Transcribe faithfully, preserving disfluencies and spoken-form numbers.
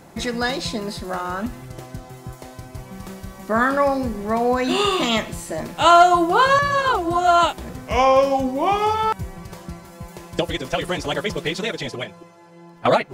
Congratulations, Ron. Bernal Roy Hansen. Oh, wow! What? Oh, what? Don't forget to tell your friends to like our Facebook page so they have a chance to win. All right.